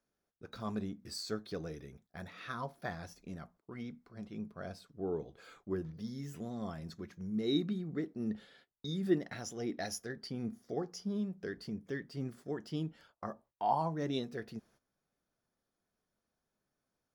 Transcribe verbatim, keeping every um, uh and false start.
the comedy is circulating, and how fast in a pre-printing press world where these lines, which may be written even as late as thirteen fourteen, thirteen thirteen, fourteen, are already in thirteen